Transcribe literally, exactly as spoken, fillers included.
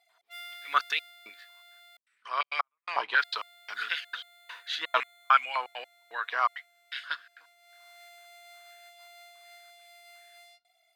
Am I thinking? Uh, no, I guess so. I mean, she had time more to work out.